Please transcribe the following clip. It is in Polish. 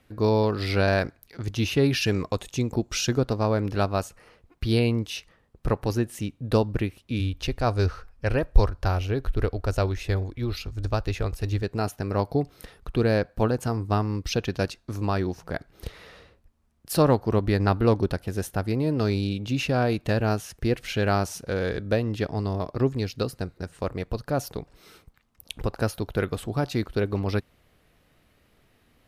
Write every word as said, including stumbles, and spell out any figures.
Tego, że w dzisiejszym odcinku przygotowałem dla Was pięć propozycji dobrych i ciekawych reportaży, które ukazały się już w dwa tysiące dziewiętnastym roku, które polecam Wam przeczytać w majówkę. Co roku robię na blogu takie zestawienie, no i dzisiaj, teraz, pierwszy raz y, będzie ono również dostępne w formie podcastu. Podcastu, którego słuchacie i którego możecie